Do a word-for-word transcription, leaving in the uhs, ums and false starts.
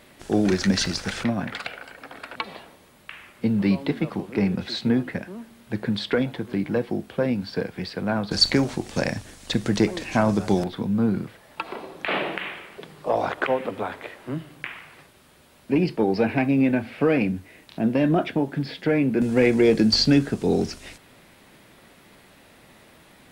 always misses the fly. In the difficult game of snooker, the constraint of the level playing surface allows a skillful player to predict how the balls will move. Oh, I caught the black. Hmm? These balls are hanging in a frame, and they're much more constrained than Ray Reardon's snooker balls.